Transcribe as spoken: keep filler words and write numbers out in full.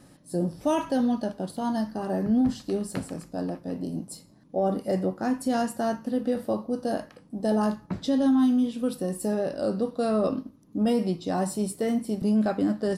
Sunt foarte multe persoane care nu știu să se spele pe dinți. Ori educația asta trebuie făcută de la cele mai mici vârste. Se ducă medicii, asistenții din cabinetele